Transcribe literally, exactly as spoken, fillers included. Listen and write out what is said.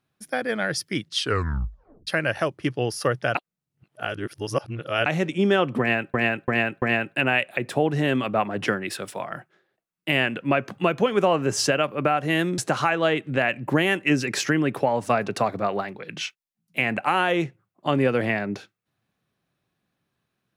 is that in our speech? Um, trying to help people sort that out. I had emailed Grant, Grant, Grant, Grant, and I, I told him about my journey so far. And my my point with all of this setup about him is to highlight that Grant is extremely qualified to talk about language. And I, on the other hand,